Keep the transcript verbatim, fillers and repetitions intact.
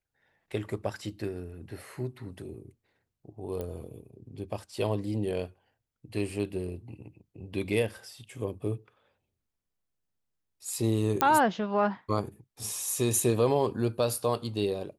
quelques parties de de foot ou de ou, heu, de parties en ligne, heu, de jeux de de guerre, si tu veux un peu. C'est Ah, je vois. ouais, c'est c'est vraiment le passe-temps idéal.